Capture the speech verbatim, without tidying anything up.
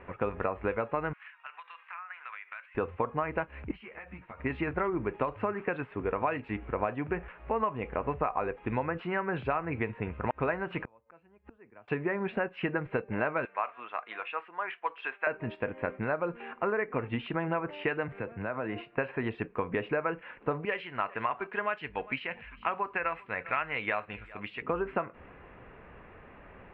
na przykład wraz z Leviathanem, albo totalnej nowej wersji od Fortnite'a, jeśli Epic faktycznie zrobiłby to, co likerzy sugerowali, czyli wprowadziłby ponownie Kratosa, ale w tym momencie nie mamy żadnych więcej informacji. Kolejna ciekawostka, że niektórzy gracze wbijają już nawet siedemsetny level, bardzo duża ilość osób ma już po trzysetny, czterysetny level, ale rekordziści mają nawet siedemsetny level. Jeśli też chcecie szybko wbijać level, to wbijajcie na te mapy, które macie w opisie, albo teraz na ekranie, ja z nich osobiście korzystam.